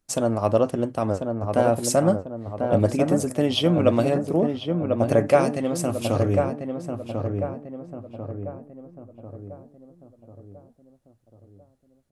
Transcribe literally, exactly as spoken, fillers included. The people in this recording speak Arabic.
مثلا العضلات اللي انت عملتها في سنة، لما تيجي تنزل تاني الجيم ولما هي تروح هترجعها تاني مثلا في شهرين.